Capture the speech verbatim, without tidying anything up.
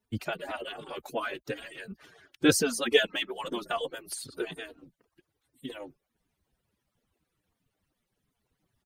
he kind of had a, a quiet day. And this is, again, maybe one of those elements, and, you know,